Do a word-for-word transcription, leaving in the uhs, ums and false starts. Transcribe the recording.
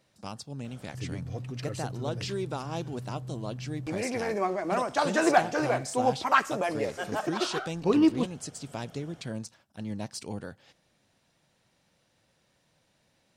Responsible manufacturing. Get that luxury vibe without the luxury price tag. Upgrade for free shipping and three hundred sixty-five day returns on your next order.